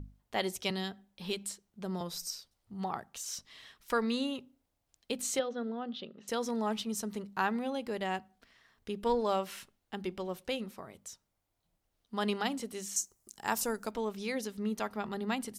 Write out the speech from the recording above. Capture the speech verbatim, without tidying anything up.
that is gonna hit the most marks. For me, it's sales and launching. Sales and launching is something I'm really good at. People love, and people love paying for it. Money mindset is, after a couple of years of me talking about money mindset,